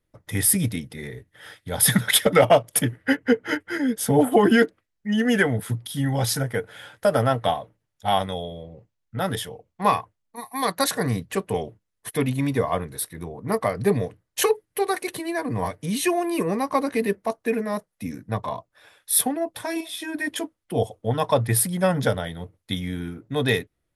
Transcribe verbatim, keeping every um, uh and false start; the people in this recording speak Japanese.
出過ぎていて、痩せなきゃなっていうそういう意味でも腹筋はしなきゃ。ただなんか、あの、なんでしょう。まあ、ままあ確かにちょっと太り気味ではあるんですけど、なんかでも、ちょっとだけ気になるのは、異常にお腹だけ出っ張ってるなっていう、なんか、その体重でちょっとお腹出過ぎなんじゃないのっていうので、